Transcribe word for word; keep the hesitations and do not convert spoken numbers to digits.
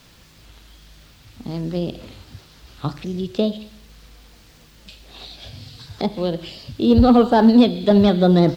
ve aktivite. Ima sam medda medda ne